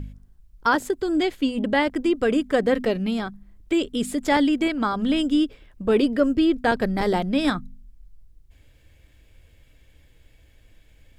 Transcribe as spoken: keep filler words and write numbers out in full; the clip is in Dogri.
अस तुं'दे फीडबैक दी बड़ी कदर करने आं ते इस चाल्ली दे मामलें गी बड़ी गंभीरता कन्नै लैन्ने आं।